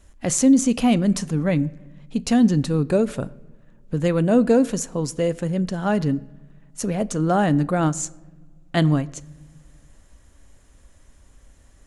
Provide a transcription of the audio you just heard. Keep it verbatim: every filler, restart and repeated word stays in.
As soon as he came into the ring, he turned into a gopher, but there were no gopher's holes there for him to hide in, so he had to lie in the grass and wait.